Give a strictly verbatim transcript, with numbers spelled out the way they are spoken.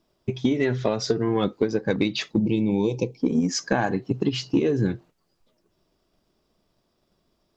aqui, né, falar sobre uma coisa, acabei descobrindo outra. Que isso, cara? Que tristeza.